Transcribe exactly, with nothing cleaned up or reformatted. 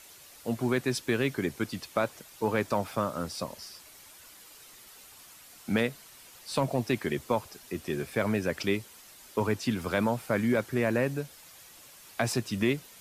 On pouvait espérer que les petites pattes auraient enfin un sens. Mais, sans compter que les portes étaient fermées à clé, aurait-il vraiment fallu appeler à l'aide? À cette idée,